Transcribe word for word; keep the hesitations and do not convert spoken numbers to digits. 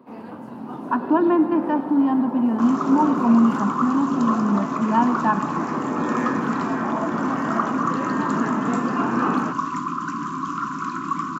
Actualmente está estudiando periodismo y comunicaciones en la Universidad de Tartu.